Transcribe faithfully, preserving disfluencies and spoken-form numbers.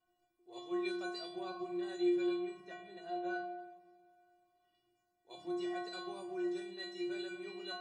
وغلقت أبواب النار فلم يفتح منها باب، وفتحت أبواب الجنة فلم يغلق